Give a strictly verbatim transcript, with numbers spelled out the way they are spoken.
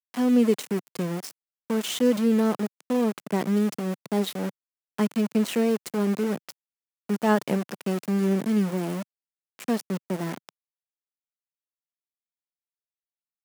Tell me the truth, dearest, for should you not look forward to that meeting with pleasure, I can contrive to undo it, without implicating you in any way. Trust me for that.